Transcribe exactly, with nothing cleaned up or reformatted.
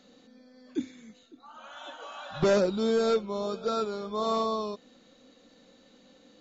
پهلوی مادر ما